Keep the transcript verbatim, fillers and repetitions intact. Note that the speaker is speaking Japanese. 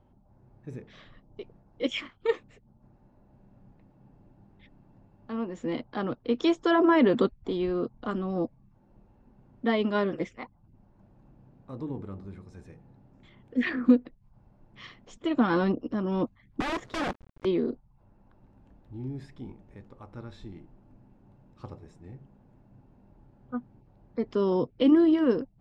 先生。え、えあのですね、あの、エキストラマイルドっていう、あの、ラインがあるんですね。あ、どのブランドでしょうか、先生。知ってるかなあの、あの、ニュースキャラっていう、ニュースキン、えっと、新しい肌ですね。あえっと、エヌユー